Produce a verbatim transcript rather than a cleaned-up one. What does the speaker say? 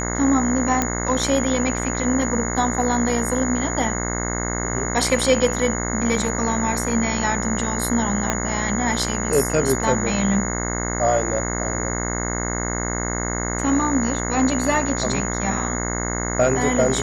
Tamamdır, ben o şeyde yemek fikrini de gruptan falan da yazalım yine de. Hı hı. Başka bir şey getirebilecek olan varsa yine yardımcı olsunlar onlar da, yani her şeyi E biz tabii tabii. üstlenmeyelim. Aynen aynen. Tamamdır. Bence güzel Tamam. geçecek ya. Bence Derle bence